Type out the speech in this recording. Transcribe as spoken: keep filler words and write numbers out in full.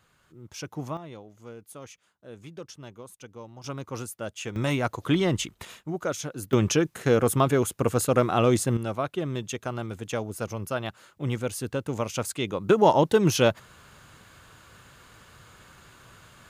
przekuwają w coś widocznego, z czego możemy korzystać my jako klienci. Łukasz Zduńczyk rozmawiał z profesorem Alojzym Nowakiem, dziekanem Wydziału Zarządzania Uniwersytetu Warszawskiego. Było o tym, że